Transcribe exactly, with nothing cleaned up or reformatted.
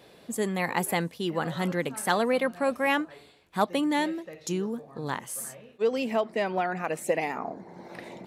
in their S M P one hundred Accelerator program, helping them do less. Really help them learn how to sit down.